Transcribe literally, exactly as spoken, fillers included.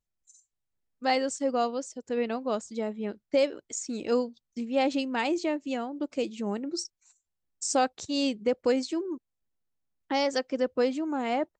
Mas eu sou igual a você, eu também não gosto de avião. Teve, sim, eu viajei mais de avião do que de ônibus. Só que depois de um, é, só que depois de uma época